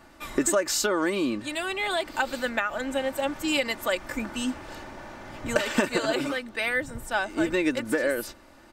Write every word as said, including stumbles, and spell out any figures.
It's like serene. You know when you're like up in the mountains and it's empty and it's like creepy? You like feel like like bears and stuff. Like, you think it's, it's bears? Just,